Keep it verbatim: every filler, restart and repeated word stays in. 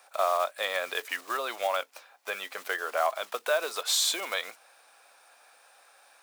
Uh, and if you really want it, then you can figure it out. But that is assuming